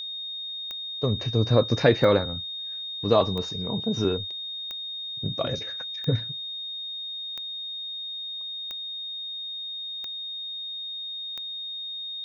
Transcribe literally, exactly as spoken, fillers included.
都都都都太漂亮了，不知道怎么形容，但是明白的。